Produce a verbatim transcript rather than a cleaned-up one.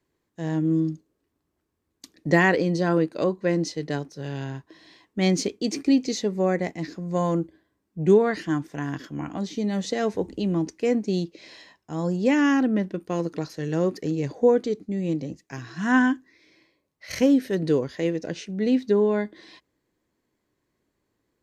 Um, daarin zou ik ook wensen dat uh, mensen iets kritischer worden en gewoon door gaan vragen. Maar als je nou zelf ook iemand kent die al jaren met bepaalde klachten loopt en je hoort dit nu en denkt, aha, geef het door. Geef het alsjeblieft door.